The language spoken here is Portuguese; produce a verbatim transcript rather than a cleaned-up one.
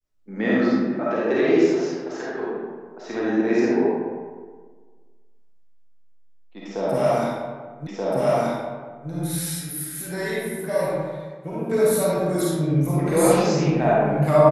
Menos até três, acertou. Acima de três, errou. O que que você acha? Tá, O que que você acha? tá. Não, s- isso daí, cara, vamos pensar depois com, vamos Porque eu acho pensando assim, com, cara. com calma.